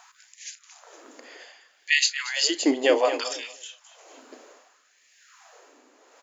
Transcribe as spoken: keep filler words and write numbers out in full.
песня увезите меня в андахай